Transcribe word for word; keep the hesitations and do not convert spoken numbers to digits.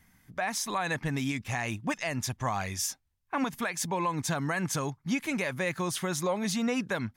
Best lineup in the U K with Enterprise. And with flexible long-term rental, you can get vehicles for as long as you need them.